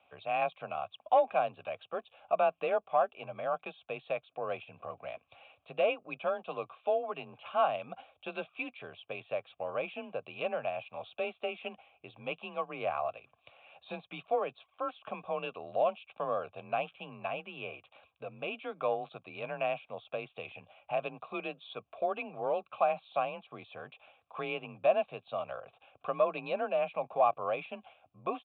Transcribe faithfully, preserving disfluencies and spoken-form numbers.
astronauts, all kinds of experts about their part in America's space exploration program. Today, we turn to look forward in time to the future space exploration that the International Space Station is making a reality. Since before its first component launched from Earth in nineteen ninety-eight, the major goals of the International Space Station have included supporting world-class science research, creating benefits on Earth, promoting international cooperation, boosting